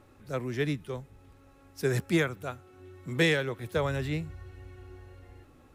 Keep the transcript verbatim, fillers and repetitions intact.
de Ruggerito, se despierta, ve a los que estaban allí